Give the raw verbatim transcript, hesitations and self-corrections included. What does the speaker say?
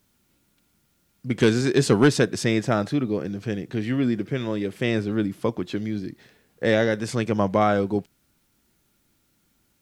because it's, it's a risk at the same time too to go independent, because you really depending on your fans to really fuck with your music. Hey, I got this link in my bio. Go.